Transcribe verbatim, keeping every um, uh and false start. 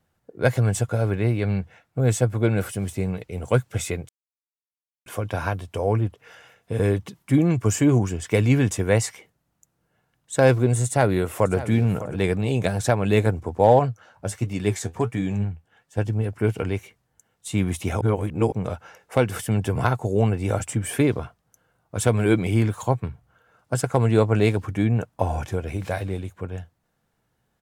Hvad kan man så gøre ved det? Jamen, nu er jeg så begyndt med, for eksempel, hvis det er en, en rygpatient, folk, der har det dårligt. Øh, dynen på sygehuset skal alligevel til vask. Så er jeg begyndt, så tager vi jo folder dynen og lægger den en gang sammen og lægger den på borgen, og så kan de lægge sig på dynen. Så er det mere blødt at ligge. Sige, hvis de har hørt nogen, og folk, som har corona, de har også typisk feber, og så er man øm i hele kroppen. Og så kommer de op og lægger på dynen. Åh, det var da helt dejligt at ligge på det.